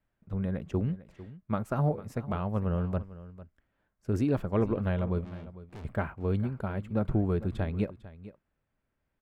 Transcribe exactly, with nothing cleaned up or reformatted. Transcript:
thông điệp đại chúng, mạng xã hội, sách báo vân vân vân vân. Sở dĩ là phải có lập luận này là bởi vì cả với những cái chúng ta thu về từ trải nghiệm